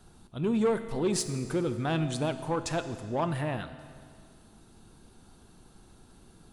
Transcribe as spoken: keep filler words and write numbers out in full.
A New York policeman could have managed that quartet with one hand.